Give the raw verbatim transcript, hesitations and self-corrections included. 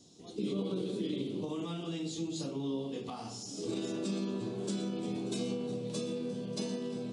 Como hermano, dense un saludo de paz.